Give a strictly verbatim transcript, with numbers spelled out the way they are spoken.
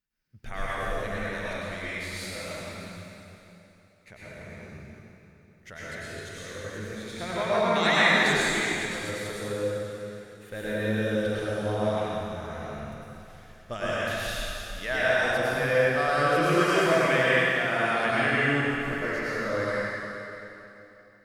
powerful thing that allows beings uh, kind of trying to destroy everything. It's kind of all nine fed into the law. But yeah, that's it. Uh,